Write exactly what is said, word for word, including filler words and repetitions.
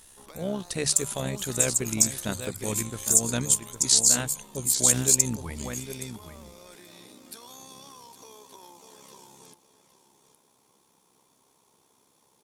All testify to their belief that the body before them is that of Gwendolyn Wynne.